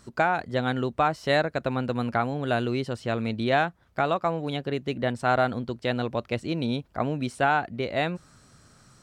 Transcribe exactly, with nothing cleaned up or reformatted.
suka, jangan lupa share ke teman-teman kamu melalui sosial media. Kalau kamu punya kritik dan saran untuk channel podcast ini, kamu bisa D M